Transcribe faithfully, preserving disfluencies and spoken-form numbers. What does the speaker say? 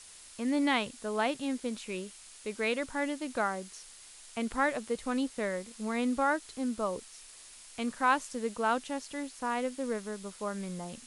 In the night, the light infantry, the greater part of the guards, and part of the twenty-third were embarked in boats, and crossed to the Gloucester side of the river before midnight.